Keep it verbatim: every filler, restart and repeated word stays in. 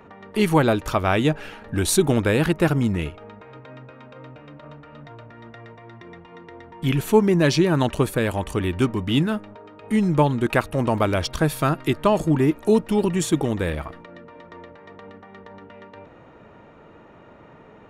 Et voilà le travail, le secondaire est terminé. Il faut ménager un entrefer entre les deux bobines. Une bande de carton d'emballage très fin est enroulée autour du secondaire.